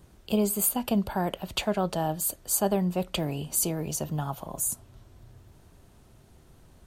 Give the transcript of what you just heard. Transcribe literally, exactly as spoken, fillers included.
It is the second part of Turtledove's Southern Victory series of novels.